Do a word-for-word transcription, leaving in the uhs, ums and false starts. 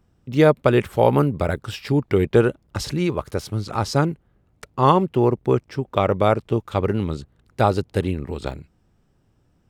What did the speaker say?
Media plate فارمَن برعکس چھُ Twitter اصلی وقتَس منٛز آسان تہٕ عام طور پٲٹھۍ چھُ کارٕبار تہٕ خبرَن منٛز تازٕ تریٖن روزان۔